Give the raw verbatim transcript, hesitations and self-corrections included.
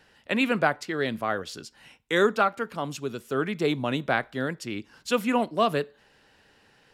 and even bacteria and viruses. Air Doctor comes with a thirty-day money-back guarantee, so if you don't love it,